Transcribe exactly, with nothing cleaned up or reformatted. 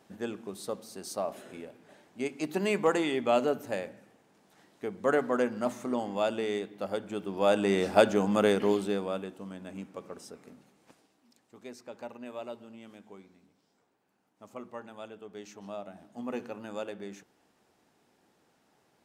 दिल को सबसे साफ़ किया। ये इतनी बड़ी इबादत है कि बड़े बड़े नफलों वाले, तहज्जुद वाले, हज उम्रे रोज़े वाले तुम्हें नहीं पकड़ सकेंगे, क्योंकि इसका करने वाला दुनिया में कोई नहीं। नफल पढ़ने वाले तो बेशुमार हैं, उम्रे करने वाले बेशुमार।